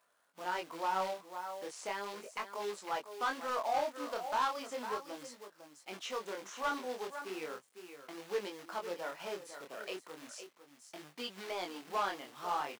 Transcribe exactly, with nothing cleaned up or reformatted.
When I growl, the sound echoes like thunder all through the valleys and woodlands, and children tremble with fear, and women cover their heads with their aprons, and big men run and hide.